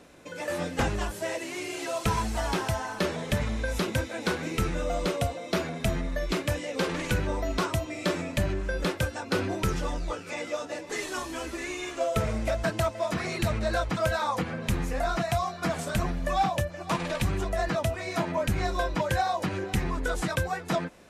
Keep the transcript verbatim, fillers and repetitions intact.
Del otro lado, será de hombre o será un flow, aunque muchos de los míos por miedo han volado y muchos se han muerto.